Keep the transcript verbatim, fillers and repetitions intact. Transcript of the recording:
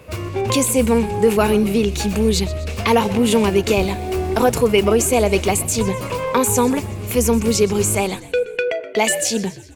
Que c'est bon de voir une ville qui bouge. Alors bougeons avec elle. Retrouvez Bruxelles avec la S T I B. Ensemble, faisons bouger Bruxelles. La S T I B.